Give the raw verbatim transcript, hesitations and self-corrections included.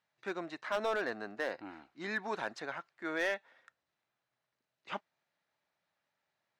집회 금지 탄원을 냈는데 음. 일부 단체가 학교에 협